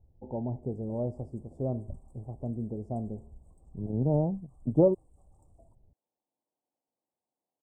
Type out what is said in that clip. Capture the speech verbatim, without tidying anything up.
cómo es que llegó a esa situación. Es bastante interesante. Mira, yo